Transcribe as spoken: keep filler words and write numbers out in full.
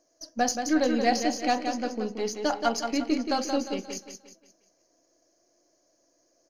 Va escriure diverses cartes de contesta als crítics del seu text.